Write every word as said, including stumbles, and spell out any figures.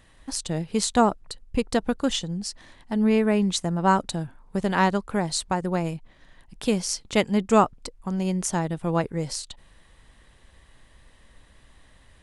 Past her, he stopped, picked up her cushions, and rearranged them about her, with an idle caress by the way, a kiss gently dropped on the inside of her white wrist.